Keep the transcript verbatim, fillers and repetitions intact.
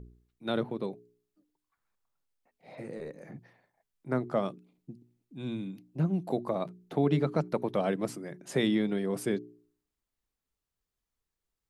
なるほど。へえ。なんか、うん、何個か通りがかったことありますね。声優の養成。